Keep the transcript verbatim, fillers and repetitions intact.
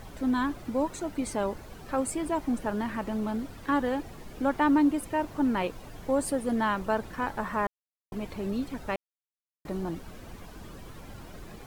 सावथुना बक्स अफिसाव खावसे जाफुंसारनो हादोंमोन आरो लता मंगेशकर खननाय ओ सजना बरखा आहार मेथाइनि थाखाय जादोंमोन।